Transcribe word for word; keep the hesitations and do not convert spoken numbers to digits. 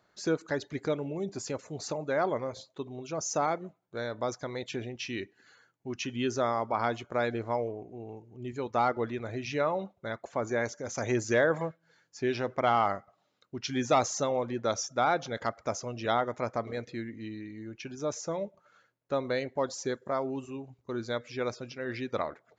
precisa ficar explicando muito assim, a função dela, né? Todo mundo já sabe. É, basicamente a gente utiliza a barragem para elevar o, o nível d'água ali na região, né? Fazer essa reserva, seja para utilização ali da cidade, né? Captação de água, tratamento e, e, e utilização. Também pode ser para uso, por exemplo, de geração de energia hidráulica.